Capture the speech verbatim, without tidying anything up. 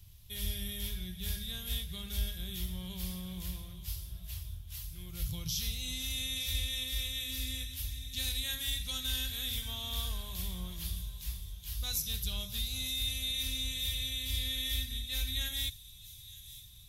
گریه میکنه ای وای نور خورشید گریه میکنه ای وای بس که تابید گریه می